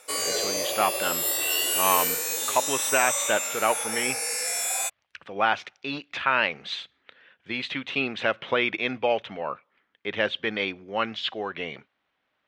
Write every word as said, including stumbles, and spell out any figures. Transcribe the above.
until you stop them. Um, a couple of stats that stood out for me. The last eight times these two teams have played in Baltimore, it has been a one-score game.